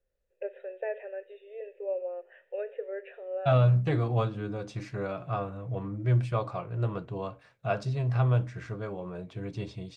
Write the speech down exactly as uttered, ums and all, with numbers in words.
的存在才能继续运作吗？我们岂不是成了？嗯，这个我觉得其实，嗯，我们并不需要考虑那么多啊，毕竟他们只是为我们就是进行一些